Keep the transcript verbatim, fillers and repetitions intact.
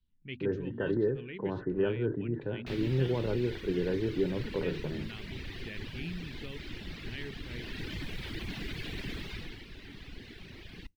Verificaries com a filials de Tivissa havien de guardar-hi els privilegis i honors corresponents.